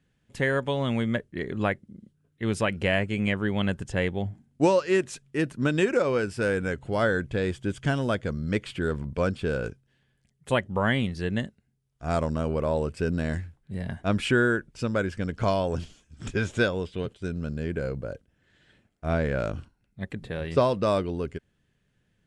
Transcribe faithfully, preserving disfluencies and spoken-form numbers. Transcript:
terrible, and we met, like it was like gagging everyone at the table. Well, it's it's Menudo is an acquired taste. It's kind of like a mixture of a bunch of. It's like brains, isn't it? I don't know what all it's in there. Yeah, I'm sure somebody's going to call and just tell us what's in Menudo, but I uh, I could tell you. Salt Dog will look at.